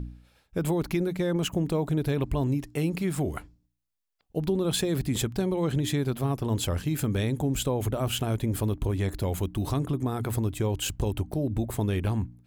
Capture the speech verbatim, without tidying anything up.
Het woord kinderkermis komt ook in het hele plan niet één keer voor. Op donderdag zeventien september organiseert het Waterlands Archief een bijeenkomst over de afsluiting van het project over het toegankelijk maken van het Joods protocolboek van Edam.